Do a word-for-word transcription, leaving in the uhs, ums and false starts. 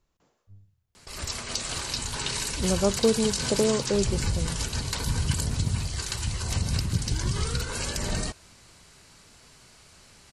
Новогодний стрел Эдисона.